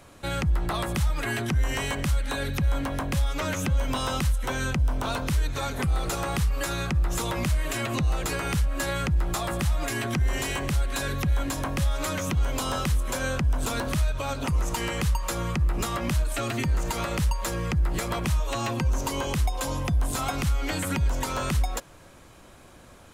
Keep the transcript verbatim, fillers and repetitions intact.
А в внутри пять летим по ночной Москве. А ты так рада мне, что мы не в владении. А в внутри пять летим по ночной Москве. За твоей подружки на Мерсах Ешка. Я попал в ловушку, за нами слежка.